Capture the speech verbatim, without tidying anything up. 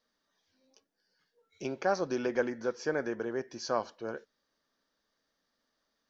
In caso di legalizzazione dei brevetti software